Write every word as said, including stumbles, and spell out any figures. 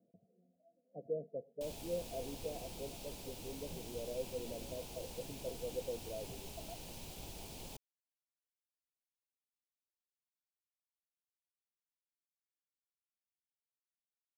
Aquesta espècie habita a conques profundes i rierols alimentats per peixos i peixos.